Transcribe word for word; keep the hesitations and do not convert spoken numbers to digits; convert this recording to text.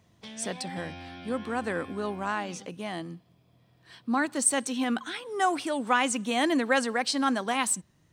said to her, "Your brother will rise again." Martha said to him, "I know he'll rise again in the resurrection on the last day."